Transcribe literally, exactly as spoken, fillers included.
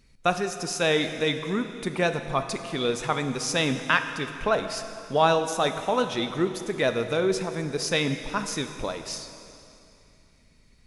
That is to say, they group together particulars having the same active place, while psychology groups together those having the same passive place.